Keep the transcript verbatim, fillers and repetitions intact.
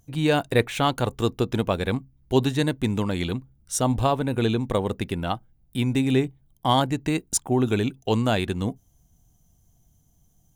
ജനകീയ രക്ഷാകർതൃത്വത്തിനു പകരം പൊതുജനപിന്തുണയിലും സംഭാവനകളിലും പ്രവർത്തിക്കുന്ന ഇന്ത്യയിലെ ആദ്യത്തെ സ്കൂളുകളിൽ ഒന്നായിരുന്നു